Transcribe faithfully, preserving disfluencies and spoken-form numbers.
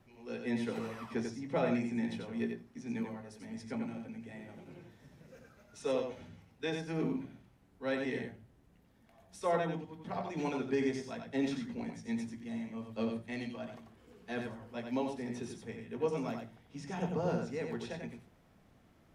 A little intro, because he probably needs an intro. He, he's a new artist, man. He's coming up in the game. So this dude right here started with probably one of the biggest like entry points into the game of, of anybody ever, like most anticipated. It wasn't like, he's got a buzz. Yeah, we're checking